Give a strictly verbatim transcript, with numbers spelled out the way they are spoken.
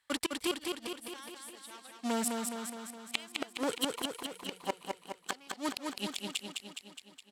સજાવટ